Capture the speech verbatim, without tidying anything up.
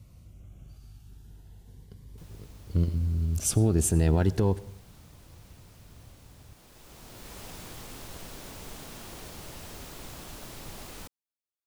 うーん、そうですね。割と、